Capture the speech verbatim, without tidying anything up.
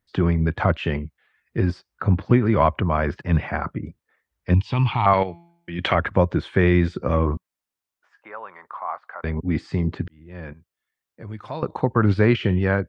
doing the touching is completely optimized and happy. And somehow you talk about this phase of scaling and cost cutting we seem to be in. And we call it corporatization, yet